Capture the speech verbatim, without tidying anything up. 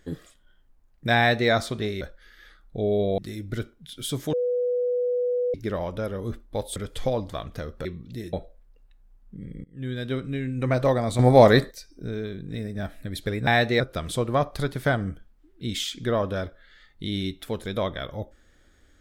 Mm. Nej, det är alltså det. Och det är brut- så fort grader och uppåt så är det totalt varmt här uppe. Det, och nu, när du, nu de här dagarna som har varit eh, när vi spelar in, nej, det är så det var trettiofem-ish grader i två, tre dagar och